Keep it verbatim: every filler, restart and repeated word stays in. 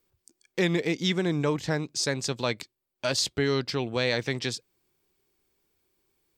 in even in no ten- sense of like a spiritual way. I think just